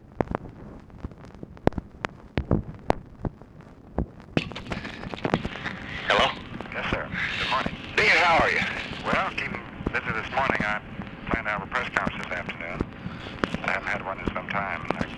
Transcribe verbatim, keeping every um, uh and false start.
Hello? Yes, sir. Good morning. Dean, how are you? Well, keeping busy this morning. I plan to have a press conference this afternoon. I haven't had one in some time. I